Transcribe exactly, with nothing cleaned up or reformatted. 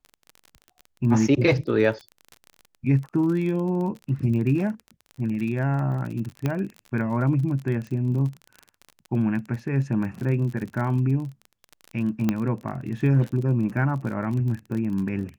Y me Así que dijeron, estudias. yo estudio ingeniería, ingeniería industrial, pero ahora mismo estoy haciendo como una especie de semestre de intercambio en, en Europa. Yo soy de República Dominicana, pero ahora mismo estoy en Bélgica.